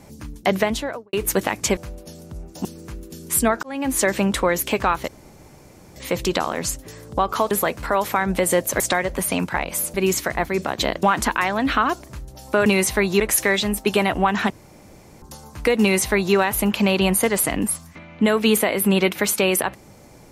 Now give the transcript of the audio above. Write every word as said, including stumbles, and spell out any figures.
Adventure awaits with activity. Snorkeling and surfing tours kick off at fifty dollars, while cultures like Pearl Farm visits or start at the same price. Activities for every budget. Want to island hop? Boat news for you. Excursions begin at one hundred dollars. Good news for U S and Canadian citizens. No visa is needed for stays up